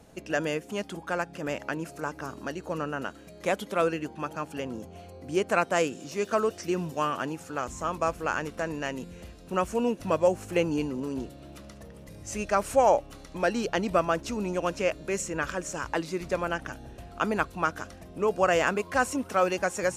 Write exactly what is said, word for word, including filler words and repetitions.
Itlamɛ fiɲɛ turukala kɛmɛ ani fila kan Mali kɔnɔna na Keyatu Traoré de kumakan filɛ nin ye bi ye tarata ye juillet kalo tile mugan ani fila san ba fila ani tan ni naani kunnafoniw kumabaw filɛ nin ye ninnu ye sigikafɔ Mali ani banbanciw ni ɲɔgɔn cɛ bɛ senna halisa Algérie jamana kan an bɛna kuma kan n'o bɔra ye an bɛ Kasim Traoré ka sɛgɛsɛgɛli